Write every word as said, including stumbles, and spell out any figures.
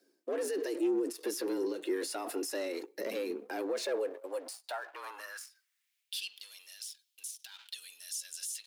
What is it that you would specifically look at yourself and say, hey, I wish I would would start doing this, keep doing this, and stop doing this as a